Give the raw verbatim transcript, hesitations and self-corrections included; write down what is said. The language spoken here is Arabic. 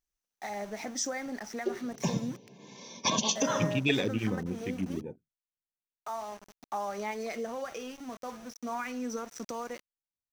أه بحب شوية من أفلام أحمد حلمي. أه اكيد بحب القديمه محمد مش هنيدي. الجديده. اه اه يعني اللي هو ايه، مطب صناعي، ظرف طارق،